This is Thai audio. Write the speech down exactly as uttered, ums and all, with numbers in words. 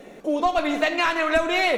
กูต้องไปพรีเซนต์งานเร็วๆดิ